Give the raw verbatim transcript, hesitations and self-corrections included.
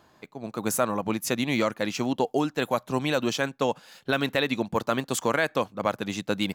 E comunque quest'anno la polizia di New York ha ricevuto oltre quattromiladuecento lamentele di comportamento scorretto da parte dei cittadini.